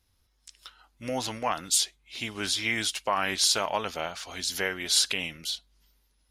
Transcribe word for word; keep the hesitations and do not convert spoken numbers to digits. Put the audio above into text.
More than once he was used by Sir Oliver for his various schemes.